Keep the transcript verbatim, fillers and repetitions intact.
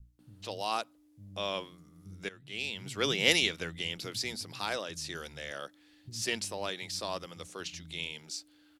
a lot of their games, really any of their games. I've seen some highlights here and there since the Lightning saw them in the first two games